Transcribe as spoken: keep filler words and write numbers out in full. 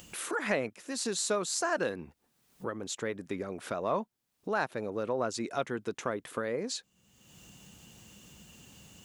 "Frank, this is so sudden," remonstrated the young fellow, laughing a little as he uttered the trite phrase.